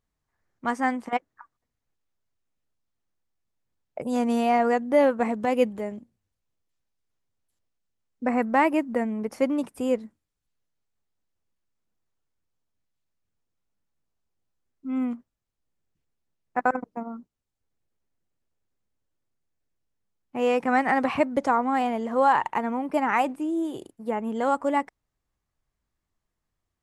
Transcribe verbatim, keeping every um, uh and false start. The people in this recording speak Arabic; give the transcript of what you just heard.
مثلا فراخ. يعني هي بجد بحبها جدا. بحبها جدا، بتفيدني كتير. امم. اه طبعا. هي كمان انا بحب طعمها، يعني اللي هو انا ممكن عادي، يعني اللي هو اكلها